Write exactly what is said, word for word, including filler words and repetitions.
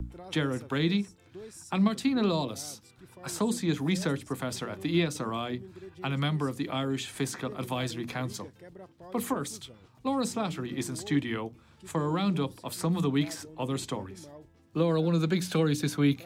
Gerard Brady, and Martina Lawless, Associate Research Professor at the E S R I and a member of the Irish Fiscal Advisory Council. But first, Laura Slattery is in studio for a roundup of some of the week's other stories. Laura, one of the big stories this week